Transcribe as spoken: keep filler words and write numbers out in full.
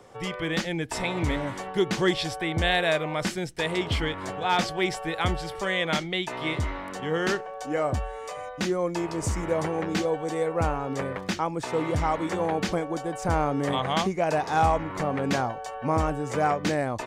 Deeper than entertainment. Good gracious, they mad at him. I sense the hatred. Lives wasted. I'm just praying I make it. You heard? Yo. You don't even see the homie over there rhyming. I'ma show you how he on point with the timing. Uh-huh. He got an album coming out. Mine's is out now.